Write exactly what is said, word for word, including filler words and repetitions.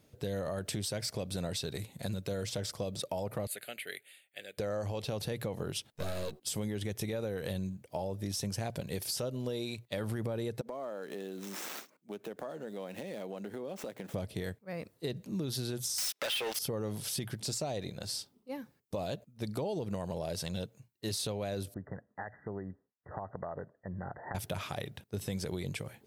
there are two sex clubs in our city and that there are sex clubs all across the country and that there are hotel takeovers, that swingers get together and all of these things happen. If suddenly everybody at the bar is with their partner going, hey, I wonder who else I can fuck here. Right. It loses its special sort of secret society-ness. Yeah. But the goal of normalizing it is so as we can actually talk about it and not have to hide the things that we enjoy.